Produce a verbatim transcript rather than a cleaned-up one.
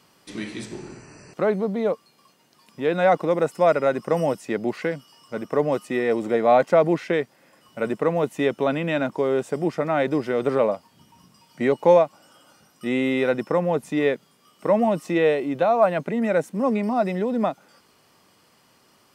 smo ih izgubili. Projekt bi bio jedna jako dobra stvar radi promocije buše, radi promocije uzgajivača buše, radi promocije planine na kojoj se buša najduže održala Biokova i radi promocije, promocije i davanja primjera s mnogim mladim ljudima